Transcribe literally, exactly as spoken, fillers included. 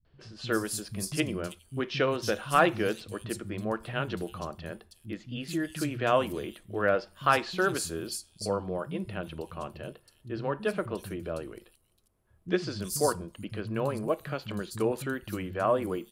services continuum, which shows that high goods, or typically more tangible content, is easier to evaluate, whereas high services, or more intangible content, is more difficult to evaluate. This is important because knowing what customers go through to evaluate